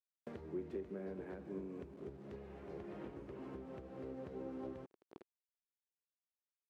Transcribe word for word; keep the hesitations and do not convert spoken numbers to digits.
We take Manhattan.